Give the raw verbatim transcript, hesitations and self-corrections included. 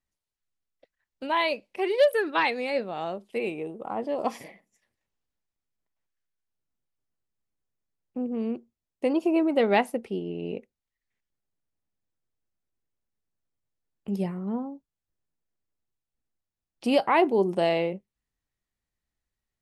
Like, could you just invite me over, please? I just. hmm Then you can give me the recipe. Yeah. Do you eyeball though?